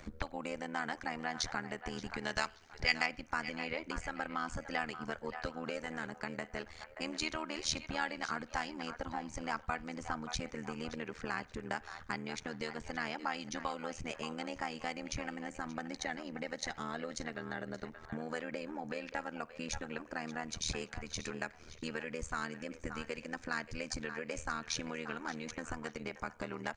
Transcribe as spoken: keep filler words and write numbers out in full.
ഒത്തുകൂടിയതെന്നാണ് crime branch കണ്ടെത്തിയിരിക്കുന്നത്. രണ്ടായിരത്തി പതിനേഴ് ഡിസംബർ മാസത്തിലാണ് ഇവർ ഒത്തുകൂടിയതെന്നാണ് കണ്ടെത്തൽ. എം ജി റോഡിൽ ഷിപ്പ്യാർഡിന് അടുത്തായി മേത്തർ ഹോംസിന്റെ അപ്പാർട്ട്മെന്റ് സമുച്ചയത്തിൽ ദിലീപിന് ഒരു ഫ്ളാറ്റ് ഉണ്ട്. അന്വേഷണ ഉദ്യോഗസ്ഥനായ ബൈജു പൗലോസിനെ എങ്ങനെ കൈകാര്യം ചെയ്യണമെന്ന് സംബന്ധിച്ചാണ് ഇവിടെ വെച്ച് ആലോചനകൾ നടന്നതും. മൂവരുടെയും മൊബൈൽ ടവർ ലൊക്കേഷനുകളും ക്രൈംബ്രാഞ്ച് ശേഖരിച്ചിട്ടുണ്ട്. ഇവരുടെ സാന്നിധ്യം സ്ഥിരീകരിക്കുന്ന ഫ്ളാറ്റിലെ ചിലരുടെ സാക്ഷിമൊഴികളും അന്വേഷണ സംഘത്തിന്റെ പക്കലുണ്ട്.